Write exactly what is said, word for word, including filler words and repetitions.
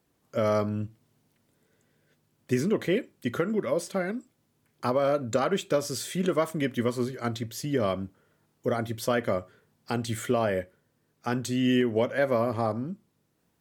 Ähm, die sind okay, die können gut austeilen, aber dadurch, dass es viele Waffen gibt, die was weiß ich, Anti-Psi haben, oder Anti-Psyker, Anti-Fly, Anti-Whatever haben,